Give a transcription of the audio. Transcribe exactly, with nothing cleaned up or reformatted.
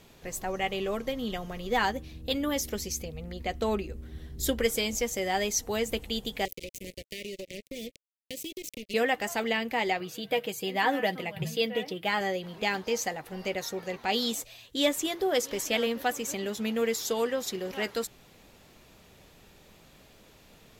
restaurar el orden y la humanidad en nuestro sistema inmigratorio. Su presencia se da después de críticas del exsecretario de la Red. Así describió la Casa Blanca a la visita que se da durante la creciente llegada de inmigrantes a la frontera sur del país y haciendo especial énfasis en los menores solos y los retos